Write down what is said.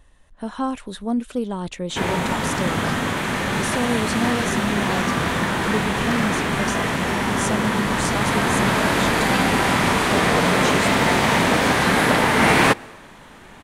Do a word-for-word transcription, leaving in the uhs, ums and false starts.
Her heart was wonderfully lighter as she went upstairs. The sorrow was no less in reality, and it became as impressive, and suddenly precisely the same direction to her.